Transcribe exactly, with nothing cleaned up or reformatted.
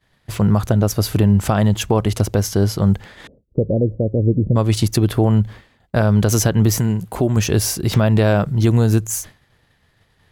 und macht dann das, was für den Verein jetzt sportlich das Beste ist. Und ich glaube, Alex war es auch wirklich nochmal wichtig zu betonen, ähm, dass es halt ein bisschen komisch ist. Ich meine, der Junge sitzt